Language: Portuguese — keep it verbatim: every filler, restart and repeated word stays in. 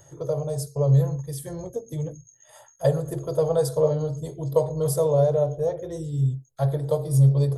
que eu tava na escola mesmo, porque esse filme é muito antigo, né? Aí no tempo que eu tava na escola mesmo, eu tinha- o toque do meu celular era até aquele, aquele toquezinho, quando ele